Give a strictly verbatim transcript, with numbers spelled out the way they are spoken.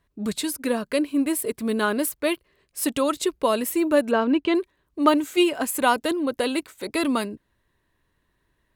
بہٕ چھس گراكن ہٕنٛدس اطمینانس پیٹھ سٹورٕچہِ پالیسی بدلاونہٕ کین منفی اثراتن متعلق فکر مند۔